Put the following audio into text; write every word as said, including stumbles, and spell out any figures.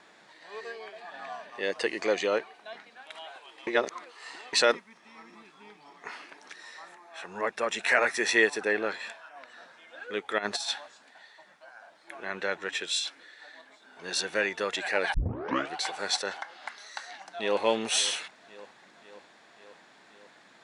Yeah, take your gloves out. You got it? You said some right dodgy characters here today. Look, Luke Grant's Grandad Richards. And there's a very dodgy character. David Sylvester, Neil Holmes.